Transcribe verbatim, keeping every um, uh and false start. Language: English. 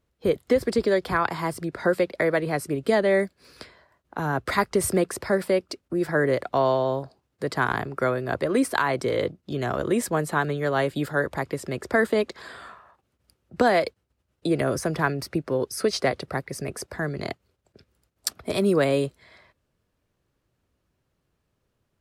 hit this particular count, it has to be perfect. Everybody has to be together. Uh, practice makes perfect. We've heard it all the time growing up. At least I did, you know, at least one time in your life, you've heard practice makes perfect. But, you know, sometimes people switch that to practice makes permanent. Anyway,